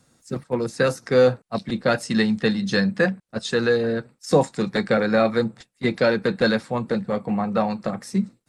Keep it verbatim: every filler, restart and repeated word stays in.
să folosească aplicațiile inteligente, acele softuri pe care le avem fiecare pe telefon pentru a comanda un taxi.